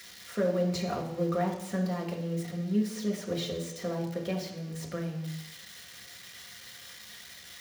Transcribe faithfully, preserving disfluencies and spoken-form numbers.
for a winter of regrets and agonies and useless wishes till I forget it in the spring.